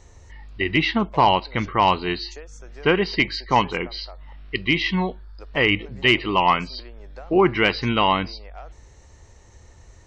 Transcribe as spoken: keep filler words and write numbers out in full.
The additional part comprises thirty-six contacts, additional eight data lines or addressing lines,